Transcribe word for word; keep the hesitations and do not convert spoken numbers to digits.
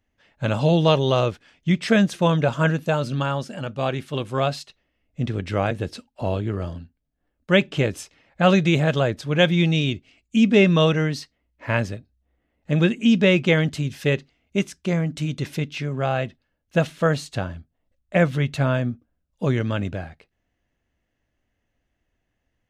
and a whole lot of love, you transformed one hundred thousand miles and a body full of rust into a drive that's all your own. Brake kits, L E D headlights, whatever you need, eBay Motors has it. And with eBay Guaranteed Fit, it's guaranteed to fit your ride the first time, every time, or your money back.